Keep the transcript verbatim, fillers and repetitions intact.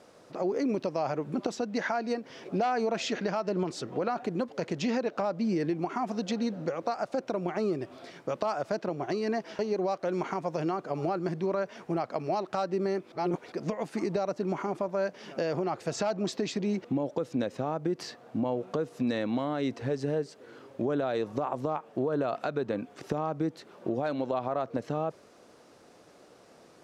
أو أي متظاهر متصدي حاليا لا يرشح لهذا المنصب، ولكن نبقى كجهة رقابية للمحافظ الجديد بإعطاء فترة معينة، بإعطاء فترة معينة غير واقع المحافظة. هناك أموال مهدورة، هناك أموال قادمة، ضعف في إدارة المحافظة، هناك فساد مستشري. موقفنا ثابت، موقفنا ما يتهزهز ولا يتضعضع ولا أبدا، ثابت، وهاي مظاهراتنا ثابت.